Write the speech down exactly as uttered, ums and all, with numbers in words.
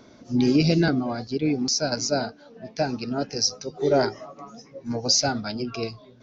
Ni iyihe nama wagira uyu musaza utanga inote zitukura mu busambanyi bwe